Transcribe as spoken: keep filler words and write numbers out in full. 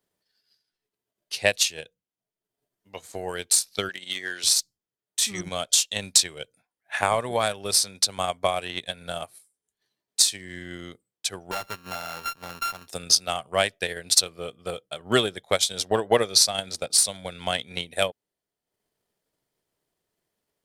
catch it before it's thirty years too mm. much into it? How do I listen to my body enough to to recognize when something's not right there? And so the the uh, really the question is, what are, what are the signs that someone might need help?